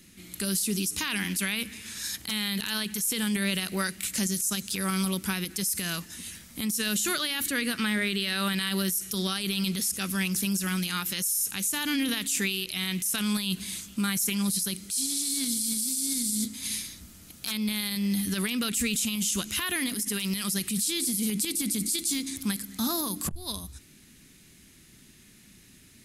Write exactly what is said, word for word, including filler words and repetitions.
goes through these patterns, right? And I like to sit under it at work because it's like your own little private disco. And so shortly after I got my radio and I was delighting in discovering things around the office, I sat under that tree and suddenly my signal was just like, and then the rainbow tree changed what pattern it was doing, and then it was like, I'm like, oh, cool.